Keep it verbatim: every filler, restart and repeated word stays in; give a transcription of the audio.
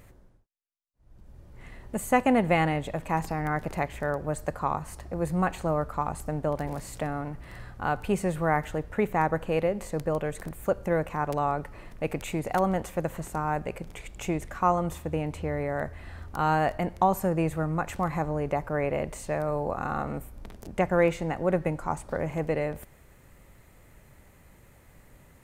The second advantage of cast iron architecture was the cost. It was much lower cost than building with stone. Uh, pieces were actually prefabricated, so builders could flip through a catalog. They could choose elements for the facade, they could choose columns for the interior, uh, and also these were much more heavily decorated, so um, decoration that would have been cost prohibitive